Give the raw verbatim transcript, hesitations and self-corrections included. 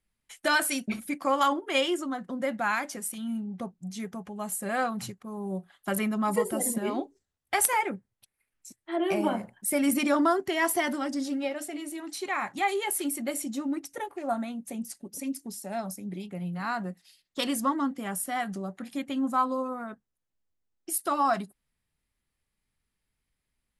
Então, assim, ficou lá um mês uma- um debate, assim, po- de população, tipo, fazendo uma Isso é sério votação. mesmo? É sério. Caramba! Se eles iriam manter a cédula de dinheiro ou se eles iam tirar. E aí, assim, se decidiu muito tranquilamente, sem, discu- sem discussão, sem briga nem nada, que eles vão manter a cédula porque tem um valor histórico.